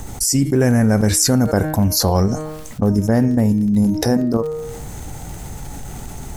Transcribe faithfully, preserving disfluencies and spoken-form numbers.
Possibile nella versione per console, lo divenne in Nintendo